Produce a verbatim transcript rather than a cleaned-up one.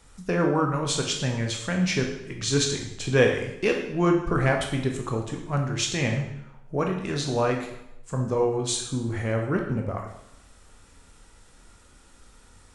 there were no such thing as friendship existing today, it would perhaps be difficult to understand what it is like from those who have written about it.